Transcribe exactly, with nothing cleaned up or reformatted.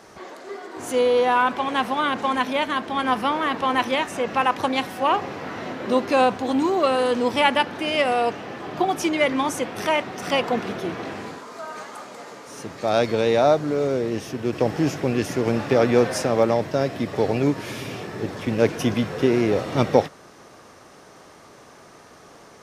C'est un pas en avant, un pas en arrière, un pas en avant, un pas en arrière. C'est pas la première fois. Donc euh, pour nous, euh, nous réadapter euh, continuellement, c'est très très compliqué. C'est pas agréable et c'est d'autant plus qu'on est sur une période Saint-Valentin qui pour nous est une activité importante.